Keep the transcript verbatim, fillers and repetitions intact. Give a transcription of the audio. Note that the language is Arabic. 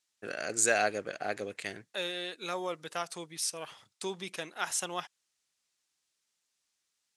أجزاء عجب عجبك يعني؟ آآ الأول بتاع توبي الصراحة، توبي كان أحسن واحد.